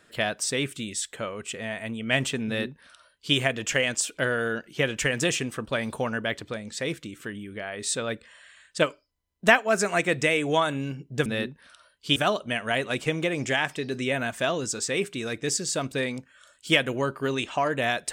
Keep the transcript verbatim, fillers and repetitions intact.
Cat safeties coach, and, and you mentioned mm-hmm. that he had to transfer, he had to transition from playing cornerback to playing safety for you guys. So like, so that wasn't like a day one mm-hmm. that he development, right? Like him getting drafted to the N F L as a safety, like this is something he had to work really hard at